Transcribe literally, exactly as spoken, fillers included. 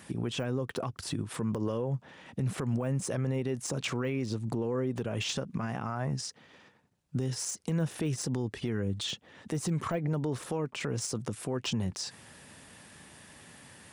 which I looked up to from below, and from whence emanated such rays of glory that I shut my eyes. This ineffaceable peerage, this impregnable fortress of the fortunate.